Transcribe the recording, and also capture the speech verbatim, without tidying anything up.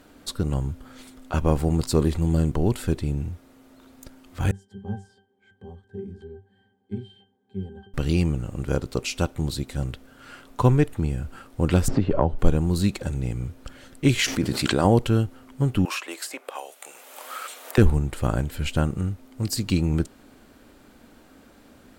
genommen. Aber womit soll ich nun mein Brot verdienen? Weißt du was? Sprach der Esel. Ich gehe nach Bremen und werde dort Stadtmusikant. Komm mit mir und lass dich auch bei der Musik annehmen. Ich spiele die Laute und du schlägst die Pauken. Der Hund war einverstanden und sie gingen mit